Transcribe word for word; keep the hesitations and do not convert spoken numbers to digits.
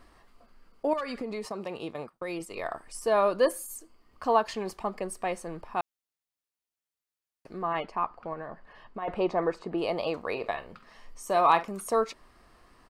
Or you can do something even crazier. So this collection is Pumpkin Spice and Pug. My top corner, my page numbers to be in a raven. So I can search